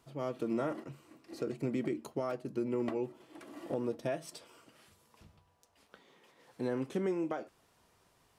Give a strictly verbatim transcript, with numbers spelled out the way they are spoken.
That's why I've done that, so it's going to be a bit quieter than normal on the test. And then I'm coming back